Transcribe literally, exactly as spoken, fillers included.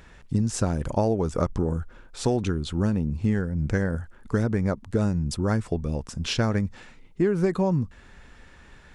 Inside, all was uproar, soldiers running here and there, grabbing up guns, rifle belts, and shouting, "Here they come!"